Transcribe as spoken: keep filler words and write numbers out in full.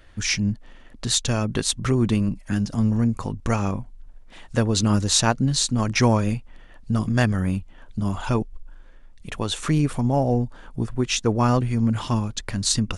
Emotion disturbed its brooding and unwrinkled brow. There was neither sadness nor joy, nor memory nor hope. It was free from all with which the wild human heart can sympathize.